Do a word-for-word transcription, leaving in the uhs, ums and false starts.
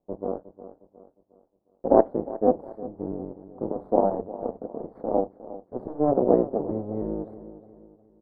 It actually fits the Google slide perfectly. So this is one of the ways that we use